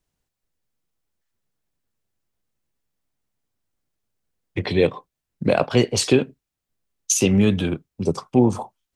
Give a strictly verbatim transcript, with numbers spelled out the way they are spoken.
C'est clair. Mais après, est-ce que c'est mieux de d'être pauvre